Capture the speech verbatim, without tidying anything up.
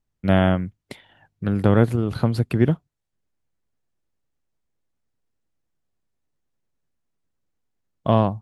نعم. من الدوريات الخمسة الكبيرة. اه.